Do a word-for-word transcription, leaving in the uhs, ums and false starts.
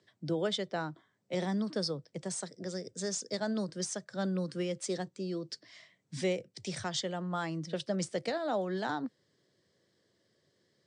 דורש את הערנות הזאת, את הסק... זה, זה ערנות וסקרנות ויצירתיות ופתיחה של המיינד. עכשיו שאתה מסתכל על העולם,